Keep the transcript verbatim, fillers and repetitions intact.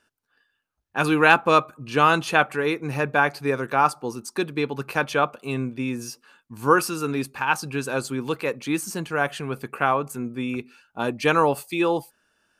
As we wrap up John chapter eight and head back to the other Gospels, it's good to be able to catch up in these verses and these passages as we look at Jesus' interaction with the crowds and the uh, general feel